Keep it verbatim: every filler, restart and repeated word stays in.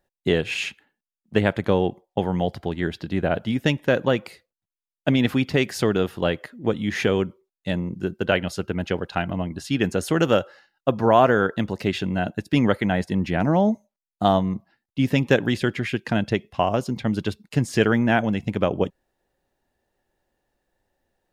ish, they have to go over multiple years to do that. Do you think that, like, I mean, if we take sort of like what you showed in the, the diagnosis of dementia over time among decedents as sort of a, a broader implication that it's being recognized in general, um, do you think that researchers should kind of take pause in terms of just considering that when they think about what